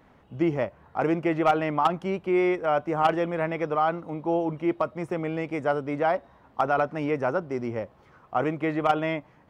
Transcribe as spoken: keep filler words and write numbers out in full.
दी है। अरविंद केजरीवाल ने मांग की कि तिहाड़ जेल में रहने के दौरान उनको उनकी पत्नी से मिलने की इजाज़त दी जाए। अदालत ने यह इजाज़त दे दी है। अरविंद केजरीवाल ने